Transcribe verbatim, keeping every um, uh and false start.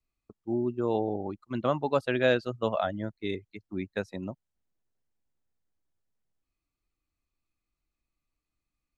tuyo y comentame un poco acerca de esos dos años que, que estuviste haciendo.